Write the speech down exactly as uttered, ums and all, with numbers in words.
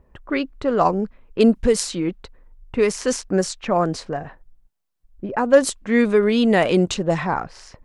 creaked along in pursuit to assist Miss Chancellor. The others drew Verena into the house.